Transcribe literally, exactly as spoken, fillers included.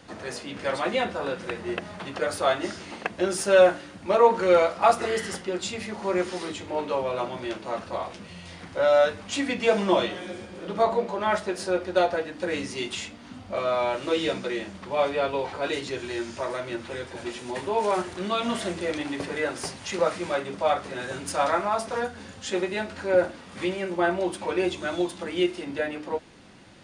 Trebuie să fii permanent alături de, de persoane. Însă, mă rog, asta este specificul Republicii Moldova la momentul actual. Ce vedem noi? După cum cunoașteți, pe data de treizeci noiembrie va avea loc alegerile în Parlamentul Republicii Moldova. Noi nu suntem indiferenți ce va fi mai departe în țara noastră și evident că venind mai mulți colegi, mai mulți prieteni de a ne